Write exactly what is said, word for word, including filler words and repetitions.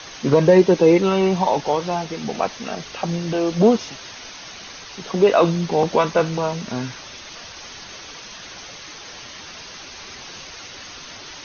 Gần đây tôi thấy là họ có ra cái bộ mắt là Thunderbolts, không biết ông có quan tâm không? À.